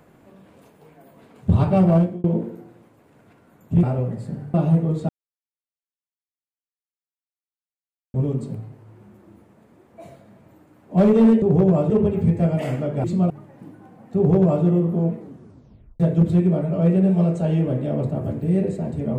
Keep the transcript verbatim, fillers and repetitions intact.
भाका भएको आएको हुनुहुन्छ। अहिले नै हो हजुर पनि फिर्ता गर्न त्यो हो हजुरहरूको डुब्छ कि भनेर अहिले नै मलाई चाहियो भन्ने अवस्थामा धेरै साथीहरू